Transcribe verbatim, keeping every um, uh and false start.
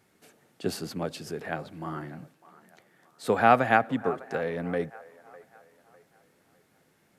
just as much as it has mine. So have a happy birthday, and may